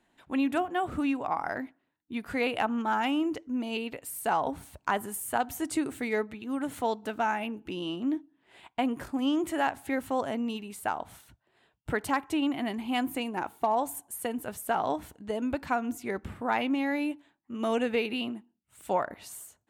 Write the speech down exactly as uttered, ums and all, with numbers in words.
When you don't know who you are, you create a mind-made self as a substitute for your beautiful divine being and cling to that fearful and needy self. Protecting and enhancing that false sense of self then becomes your primary motivating force.